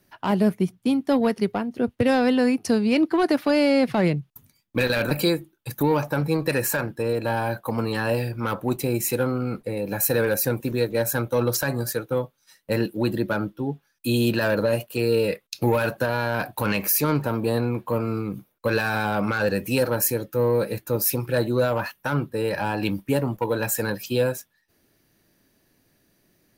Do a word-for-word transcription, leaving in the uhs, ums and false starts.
a los distintos Huetripantro. Espero haberlo dicho bien. ¿Cómo te fue, Fabián? Mira, la verdad es que estuvo bastante interesante. Las comunidades mapuches hicieron eh, la celebración típica que hacen todos los años, ¿cierto? El Huitripantú. Y la verdad es que hubo harta conexión también con, con la madre tierra, ¿cierto? Esto siempre ayuda bastante a limpiar un poco las energías.